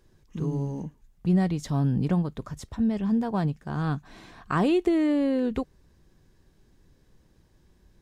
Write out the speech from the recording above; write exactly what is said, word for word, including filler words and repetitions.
또 음. 미나리 전 이런 것도 같이 판매를 한다고 하니까 아이들도